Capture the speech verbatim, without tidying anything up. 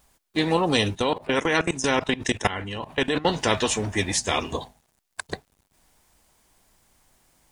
Il monumento è realizzato in titanio ed è montato su un piedistallo.